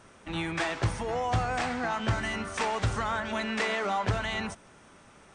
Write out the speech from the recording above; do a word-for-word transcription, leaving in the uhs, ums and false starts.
You met before, I'm running for the front when they're all running.